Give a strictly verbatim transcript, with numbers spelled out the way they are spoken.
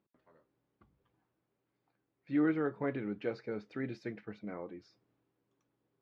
Viewers are acquainted with Jessica as three distinct personalities.